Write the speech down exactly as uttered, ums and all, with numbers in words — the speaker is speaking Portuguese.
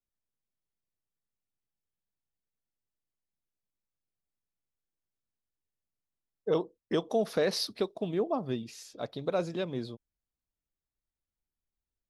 Eu, eu confesso que eu comi uma vez, aqui em Brasília mesmo.